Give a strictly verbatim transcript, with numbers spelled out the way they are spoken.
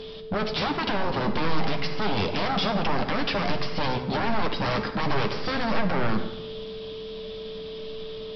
With Jupiter over Boreal X C and Jupiter Ultra X C, you'll look like whether it's sunny or blue.